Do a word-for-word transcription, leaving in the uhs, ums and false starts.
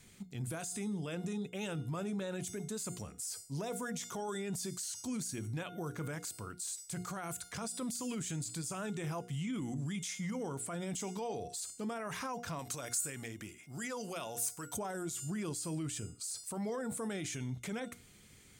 investing, lending, and money management disciplines. Leverage Corient's exclusive network of experts to craft custom solutions designed to help you reach your financial goals, no matter how complex they may be. Real wealth requires real solutions. For more information, connect